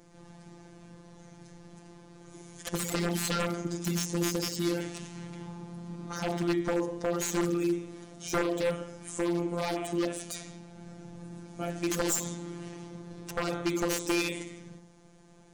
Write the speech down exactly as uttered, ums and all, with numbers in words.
Just observe the distances here, how to report possibly shorter from right to left, right because, right because the